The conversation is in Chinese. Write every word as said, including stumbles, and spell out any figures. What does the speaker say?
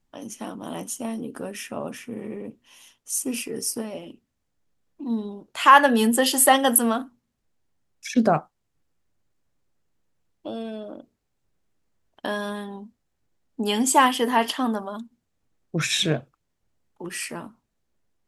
看一下，马来西亚女歌手是四十岁。嗯，她的名字是三个字吗？是的，嗯嗯，宁夏是她唱的吗？不是，不是啊。